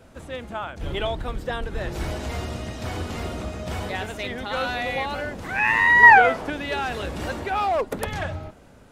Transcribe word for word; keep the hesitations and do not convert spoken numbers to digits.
At the same time. It all comes down to this. Yeah, same see who time. goes to the water, who goes to the island. Let's go! See it!